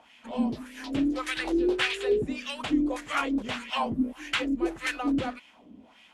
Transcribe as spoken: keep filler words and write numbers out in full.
Oh, Revelation now says Z O, you got right, you oh, yes my friend I'm grabbing.